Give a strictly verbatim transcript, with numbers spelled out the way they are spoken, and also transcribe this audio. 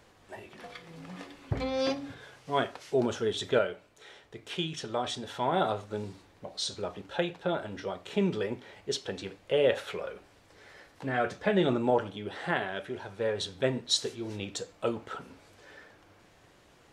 There you go. Right, almost ready to go. The key to lighting the fire, other than lots of lovely paper and dry kindling, is plenty of airflow. Now, depending on the model you have, you'll have various vents that you'll need to open.